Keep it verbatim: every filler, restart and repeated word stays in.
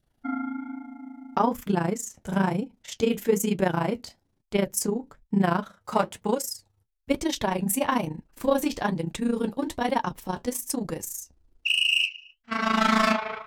Auf Gleis drei steht für Sie bereit der Zug nach Cottbus. Bitte steigen Sie ein. Vorsicht an den Türen und bei der Abfahrt des Zuges.